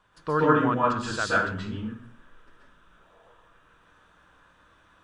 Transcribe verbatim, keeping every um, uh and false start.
thirty-one to seventeen.